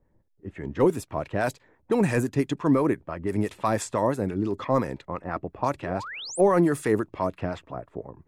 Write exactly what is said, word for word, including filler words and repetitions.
If you enjoy this podcast, don't hesitate to promote it by giving it five stars and a little comment on Apple Podcasts or on your favorite podcast platform.